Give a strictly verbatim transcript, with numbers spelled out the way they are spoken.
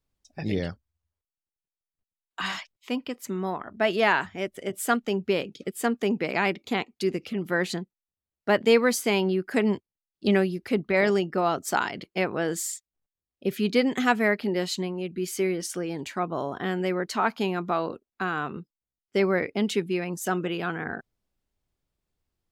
I think. Yeah. I think it's more, but yeah, it's it's something big. It's something big. I can't do the conversion, but they were saying you couldn't, you know, you could barely go outside. It was, if you didn't have air conditioning, you'd be seriously in trouble. And they were talking about, um, they were interviewing somebody on our